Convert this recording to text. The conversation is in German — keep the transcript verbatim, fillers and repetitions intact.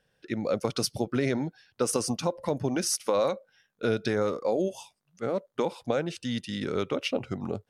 eben einfach das Problem, dass das ein Top-Komponist war, äh, der auch, ja doch, meine ich, die, die äh, Deutschlandhymne